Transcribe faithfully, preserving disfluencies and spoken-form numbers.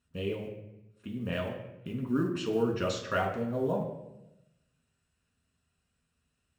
male, female, in groups, or just traveling alone.